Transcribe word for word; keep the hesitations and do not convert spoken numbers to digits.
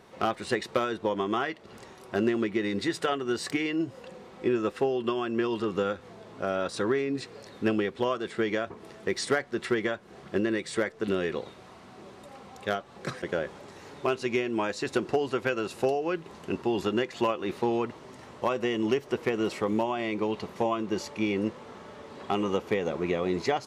after it's exposed by my mate, and then we get in just under the skin into the full nine mils of the uh, syringe, and then we apply the trigger, extract the trigger, and then extract the needle. Cut. Okay. Once again, my assistant pulls the feathers forward and pulls the neck slightly forward. I then lift the feathers from my angle to find the skin under the feather. We go in just